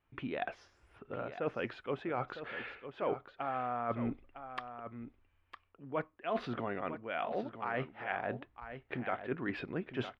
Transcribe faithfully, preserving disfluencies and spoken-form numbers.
P S. Uh, so thanks. Go Seahawks. So, thanks. Go Seahawks. So, um, so um, what else is going on? Well, going I on? had well, I conducted had recently, conducted just